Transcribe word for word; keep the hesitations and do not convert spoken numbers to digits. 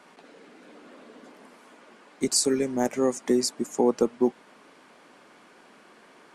It's only a matter of days before the book